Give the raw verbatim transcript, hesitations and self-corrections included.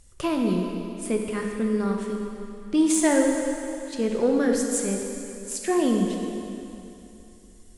"Can you?" said Catherine, laughing. "Be so," she had almost said, "strange."